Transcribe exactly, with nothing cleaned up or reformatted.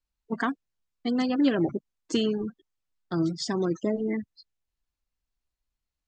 Không có, nó nó giống như là một cái chiên, ừ, xong rồi cái